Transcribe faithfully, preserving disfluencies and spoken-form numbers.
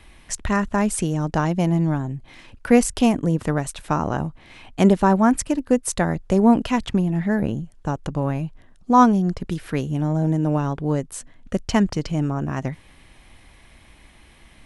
Next path I see, I'll dive in and run. Chris can't leave the rest to follow, and if I once get a good start, they won't catch me in a hurry, thought the boy, longing to be free and alone in the wild woods that tempted him on either